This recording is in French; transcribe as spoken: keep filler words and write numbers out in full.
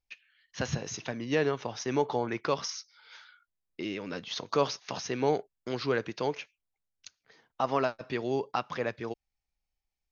Ça, ça c'est familial, hein, forcément, quand on est corse et on a du sang corse, forcément, on joue à la pétanque avant l'apéro, après l'apéro.